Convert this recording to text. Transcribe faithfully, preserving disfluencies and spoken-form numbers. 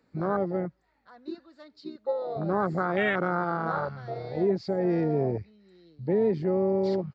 Nova. Amigos antigos. Nova era. Nova era. Isso aí. Beijo.